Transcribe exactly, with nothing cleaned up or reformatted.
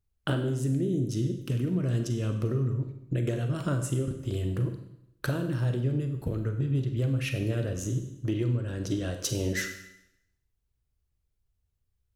Amaizi mingi gari omu rangi ya bururu nigaraba ahansi y'orutindo kandi hariyo n'ebikondo bibiri by'amashanyarazi biri omu rangi ya kyenju.